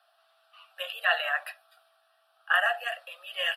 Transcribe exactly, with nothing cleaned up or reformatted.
Begiraleak. Arabiar Emirer